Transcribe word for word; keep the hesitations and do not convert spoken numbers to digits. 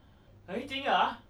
เฮ้ยจริงเหรอ